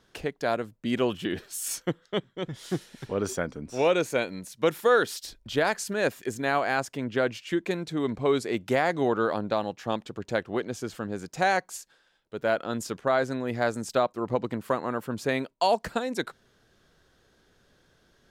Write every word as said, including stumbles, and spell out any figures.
kicked out of Beetlejuice. What a sentence. What a sentence. But first, Jack Smith is now asking Judge Chutkan to impose a gag order on Donald Trump to protect witnesses from his attacks. But that, unsurprisingly, hasn't stopped the Republican frontrunner from saying all kinds of